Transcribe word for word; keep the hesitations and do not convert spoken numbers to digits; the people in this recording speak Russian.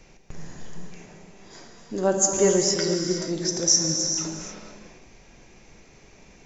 двадцать первый сезон битвы экстрасенсов.